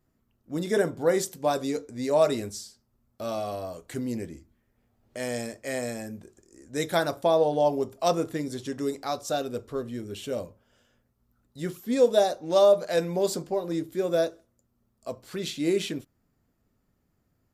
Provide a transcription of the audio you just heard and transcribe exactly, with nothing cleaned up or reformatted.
when you get embraced by the the audience uh, community, and and they kind of follow along with other things that you're doing outside of the purview of the show, you feel that love, and most importantly, you feel that appreciation.